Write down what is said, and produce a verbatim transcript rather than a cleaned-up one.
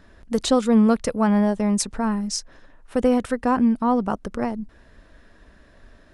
The children looked at one another in surprise, for they had forgotten all about the bread.